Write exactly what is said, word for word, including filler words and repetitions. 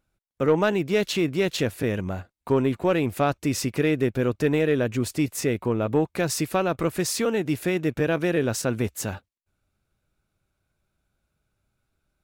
Romani dieci e dieci afferma: con il cuore infatti si crede per ottenere la giustizia e con la bocca si fa la professione di fede per avere la salvezza.